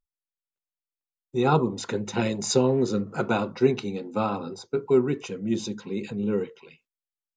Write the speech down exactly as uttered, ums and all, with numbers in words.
The albums contained songs about drinking and violence, but were richer musically and lyrically.